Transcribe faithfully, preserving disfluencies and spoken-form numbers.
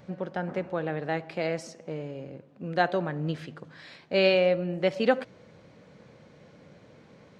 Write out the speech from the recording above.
Importante, pues la verdad es que es eh, un dato magnífico. Eh, deciros que